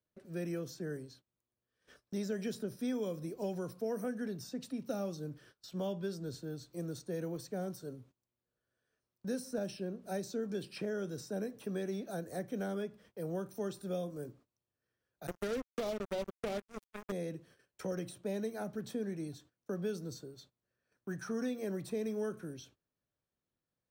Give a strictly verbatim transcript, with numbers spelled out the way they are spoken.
video series. These are just a few of the over four hundred sixty thousand small businesses in the state of Wisconsin. This session, I served as chair of the Senate Committee on Economic and Workforce Development. I'm very proud of all the progress we made toward expanding opportunities for businesses, recruiting and retaining workers,